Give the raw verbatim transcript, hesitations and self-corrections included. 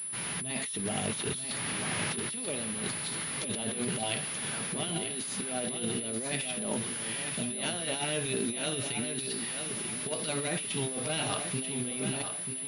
maximizes the two elements that I don't like. One is the idea that they're rational, and the other, the other thing is what they're rational about, namely